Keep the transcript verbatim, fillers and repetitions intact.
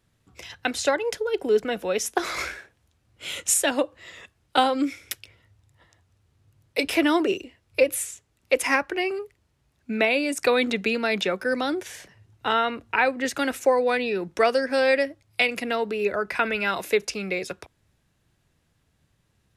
I'm starting to, like, lose my voice, though. So, um, Kenobi, it's, it's happening. May is going to be my Joker month. Um, I'm just going to forewarn you, Brotherhood and Kenobi are coming out fifteen days apart.